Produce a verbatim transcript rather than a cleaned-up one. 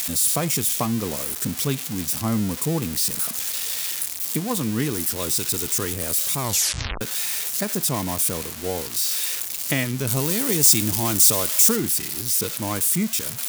A spacious bungalow, complete with home recording setup. It wasn't really closer to the Treehouse Pass, but at the time I felt it was. And the hilarious in hindsight truth is that my future